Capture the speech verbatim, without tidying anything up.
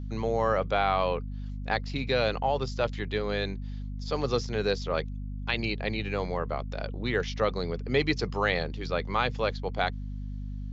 more about Actiga and all the stuff you're doing. Someone's listening to this, they're like, I need I need to know more about that. We are struggling with, maybe it's a brand who's like, my flexible pack